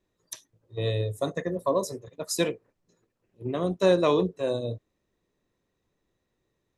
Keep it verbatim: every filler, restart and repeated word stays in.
إيه، فانت كده خلاص، انت كده خسرت. انما انت لو انت